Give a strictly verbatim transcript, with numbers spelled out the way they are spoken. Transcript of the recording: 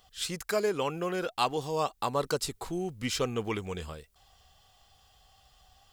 শীতকালে লণ্ডনের আবহাওয়া আমার কাছে খুব বিষণ্ণ বলে মনে হয়।